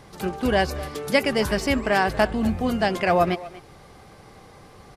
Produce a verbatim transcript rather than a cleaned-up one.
estructures, ja que des de sempre ha estat un punt d'encreuament.